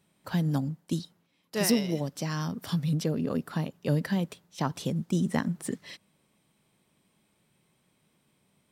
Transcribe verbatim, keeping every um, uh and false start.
块农地，可是我家旁边就有一块有一块小田地这样子。